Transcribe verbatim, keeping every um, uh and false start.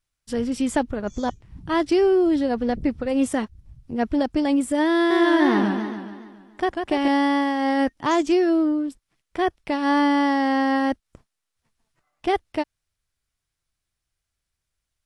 Sasa sisa pelap-pelap. Aduh, sudah pelap-pelap Isa. Nggak pelap-pelap Isa. Cut cut. Aduh. Cut cut. Cut cut.